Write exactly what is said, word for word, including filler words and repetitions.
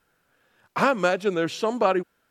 I imagine there's somebody